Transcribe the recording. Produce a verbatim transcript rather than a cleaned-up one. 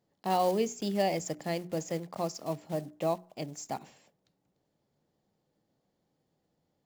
I always see her as a kind person cause of her dog and stuff.